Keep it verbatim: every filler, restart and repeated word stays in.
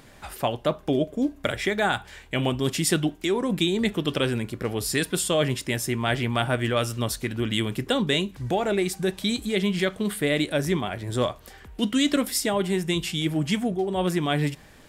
falta pouco pra chegar. É uma notícia do Eurogamer que eu tô trazendo aqui pra vocês, pessoal. A gente tem essa imagem maravilhosa do nosso querido Leon aqui também. Bora ler isso daqui e a gente já confere as imagens, ó. O Twitter oficial de Resident Evil divulgou novas imagens de...